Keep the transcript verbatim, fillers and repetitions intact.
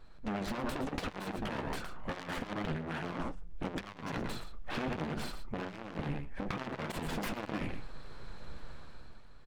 The results of the positive goals are improving the health, intelligence, happiness, morality, and progress of society.